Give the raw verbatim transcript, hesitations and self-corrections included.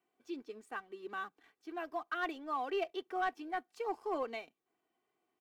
进前送礼嘛。即摆讲阿玲哦，你的一哥啊真正足好呢。